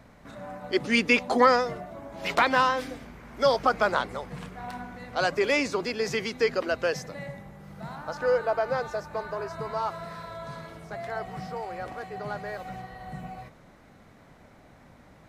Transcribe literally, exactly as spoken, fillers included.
Et puis des coins, des bananes. Non, pas de bananes, non. À la télé, ils ont dit de les éviter comme la peste. Parce que la banane, ça se plante dans l'estomac, ça crée un bouchon et après t'es dans la merde.